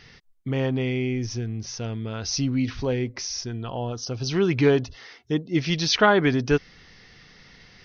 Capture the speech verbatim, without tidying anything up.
mayonnaise and some uh, seaweed flakes and all that stuff. It's really good. It, if you describe it, it does.